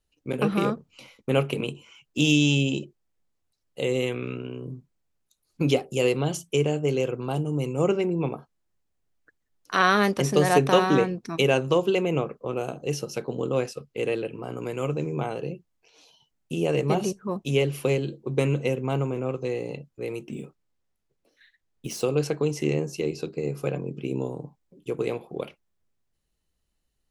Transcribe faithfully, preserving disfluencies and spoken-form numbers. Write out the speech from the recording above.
menor que yo, Ajá. menor que mí. Y em, ya, y además era del hermano menor de mi mamá. Ah, entonces no era Entonces doble, tanto. era doble menor, ahora eso, se acumuló eso. Era el hermano menor de mi madre y El además, hijo. y él fue el ben- hermano menor de, de mi tío. Y solo esa coincidencia hizo que fuera mi primo, yo podíamos jugar.